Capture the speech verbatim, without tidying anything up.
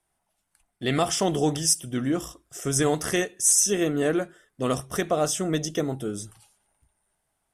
Les marchands-droguistes de Lure faisaient entrer cire et miel dans leurs préparations médicamenteuses.